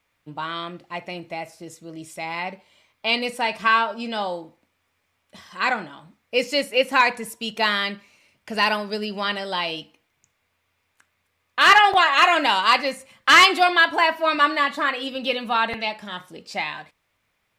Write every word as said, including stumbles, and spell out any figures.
bombed. I think that's just really sad. And it's like how, you know, I don't know. It's just, it's hard to speak on because I don't really want to like, I don't want, I don't know. I just, I enjoy my platform. I'm not trying to even get involved in that conflict, child.